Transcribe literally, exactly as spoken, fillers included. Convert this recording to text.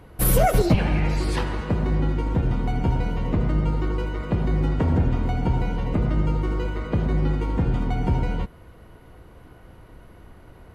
Susie!